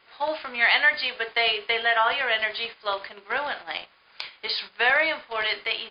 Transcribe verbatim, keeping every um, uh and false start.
pull from your energy, but they, they let all your energy flow congruently. It's very important that you